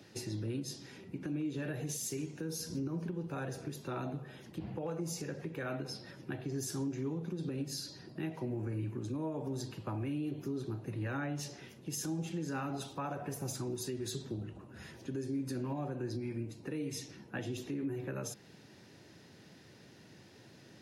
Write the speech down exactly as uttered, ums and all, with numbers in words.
esses bens e também gera receitas não tributárias para o Estado que podem ser aplicadas na aquisição de outros bens, né, como veículos novos, equipamentos, materiais, que são utilizados para a prestação do serviço público. De dois mil e dezenove a dois mil e vinte e três, a gente teve uma arrecadação